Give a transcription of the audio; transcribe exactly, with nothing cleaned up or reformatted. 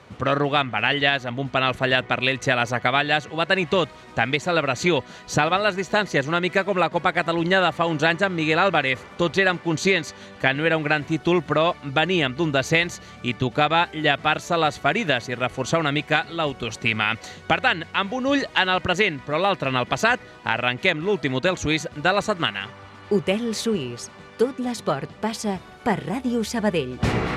Pròrroga amb baralles, amb un penal fallat per l'Elche a les acaballes, ho va tenir tot, també celebració, salvant les distàncies, una mica com la Copa Catalunya de fa uns anys amb Miguel Álvarez. Tots érem conscients que no era un gran títol, però veníem d'un descens i tocava llepar-se les ferides i reforçar una mica l'autoestima. Per tant, amb un ull en el present, però l'altre en el passat, arrenquem l'últim hotel suís de la setmana. Hotel Suís. Tot l'esport passa per Ràdio Sabadell.